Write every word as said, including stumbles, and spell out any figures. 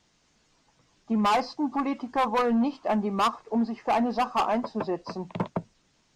Die meisten Politiker wollen nicht an die Macht, um sich für eine Sache einzusetzen.